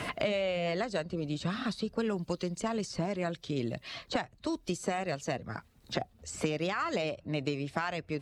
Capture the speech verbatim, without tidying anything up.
e la gente mi dice ah sì, quello è un potenziale serial killer, cioè tutti serial serial ma cioè seriale ne devi fare più